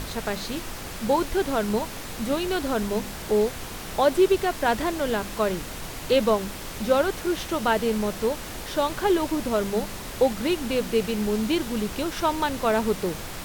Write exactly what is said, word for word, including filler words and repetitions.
পাশাপাশি বৌদ্ধ ধর্ম, জৈন ধর্ম ও অজীবিকা প্রাধান্য লাভ করে এবং জরথুস্ট্রবাদের মতো সংখ্যালঘু ধর্ম ও গ্রীক দেবদেবীর মন্দিরগুলিকেও সম্মান করা হত।